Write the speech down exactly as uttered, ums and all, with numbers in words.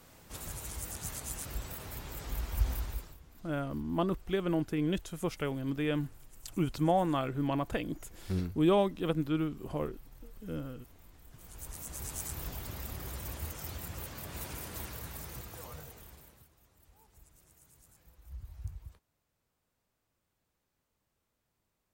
Man upplever någonting nytt för första gången och det utmanar hur man har tänkt. Mm. Och jag, jag vet inte hur du har eh,